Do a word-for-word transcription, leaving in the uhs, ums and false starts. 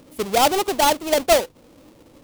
ఫిర్యాదులకు దారితీయడంతో